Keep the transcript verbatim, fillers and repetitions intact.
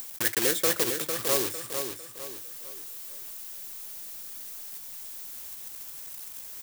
لكن ماليش علاقة بالطبخ خالص خالص